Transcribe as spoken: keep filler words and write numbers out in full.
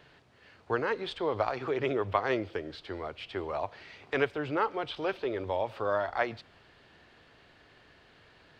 We're not used to evaluating or buying things too much too well. And if there's not much lifting involved for our I T